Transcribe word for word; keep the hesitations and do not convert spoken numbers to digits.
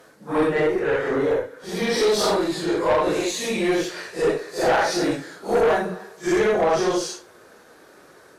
when they did their career. So you're saying somebody to look up, it takes two years to, to actually go and do your modules,